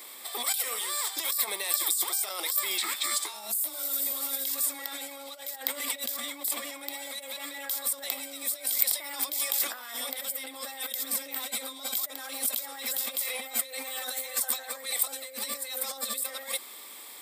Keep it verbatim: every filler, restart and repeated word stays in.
I'ma kill you. Lyrics coming at you with supersonic speed.